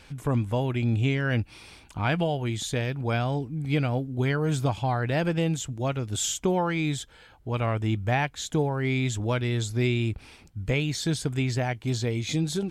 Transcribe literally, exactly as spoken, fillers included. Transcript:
from voting here. And I've always said, well, you know, where is the hard evidence? What are the stories? What are the backstories? What is the basis of these accusations? And